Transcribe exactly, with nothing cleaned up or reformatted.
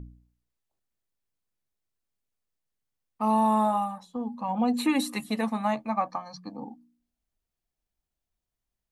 ああ、そうか。あんまり注意して聞いたことない、なかったんですけど。